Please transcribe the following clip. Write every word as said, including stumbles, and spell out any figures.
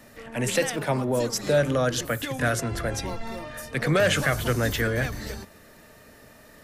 and is set to become the world's third largest by two thousand twenty. The commercial capital of Nigeria,